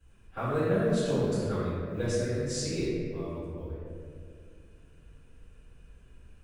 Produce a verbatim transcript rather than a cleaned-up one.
How do they know the storm is coming unless they can see it? Marveled the boy.